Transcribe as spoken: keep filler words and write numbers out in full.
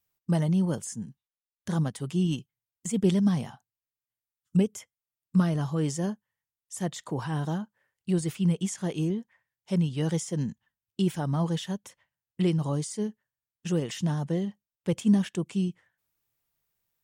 Melanie Wilson. Dramaturgie Sibylle Meyer. Mit Maila Häuser, Satchko Hara, Josephine Israel, Henny Jörissen, Eva Maurischat, Lynn Reusse, Joel Schnabel, Bettina Stucki,